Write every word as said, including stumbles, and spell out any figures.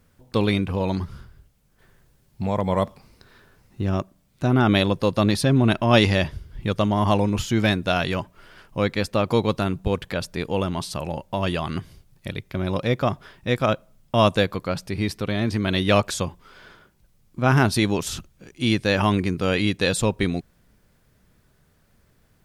Otto Lindholm. Moro moro. Ja tänään meillä on tota, niin semmoinen aihe, jota mä oon halunnut syventää jo oikeastaan koko tämän podcastin olemassaoloajan. Eli meillä on eka, eka A T K-kastin historian ensimmäinen jakso, vähän sivus I T-hankintoja, I T-sopimuksia.